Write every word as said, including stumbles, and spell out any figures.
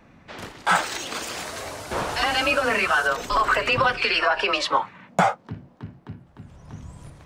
Enemigo derribado. Objetivo adquirido aquí mismo.